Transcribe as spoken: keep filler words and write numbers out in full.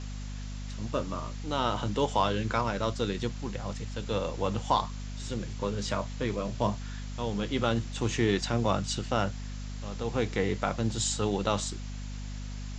成本嘛。那很多华人刚来到这里就不了解这个文化，就是美国的消费文化。那我们一般出去餐馆吃饭，呃，都会给百分之十五到十